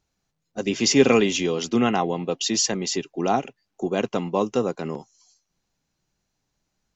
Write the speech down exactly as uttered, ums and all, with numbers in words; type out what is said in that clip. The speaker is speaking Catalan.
Edifici religiós d'una nau amb absis semicircular, cobert amb volta de canó.